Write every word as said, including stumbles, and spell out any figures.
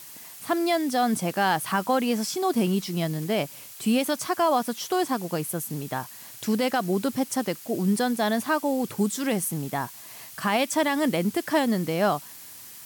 삼 년 전 제가 사거리에서 신호대기 중이었는데 뒤에서 차가 와서 추돌 사고가 있었습니다. 두 대가 모두 폐차됐고 운전자는 사고 후 도주를 했습니다. 가해 차량은 렌트카였는데요.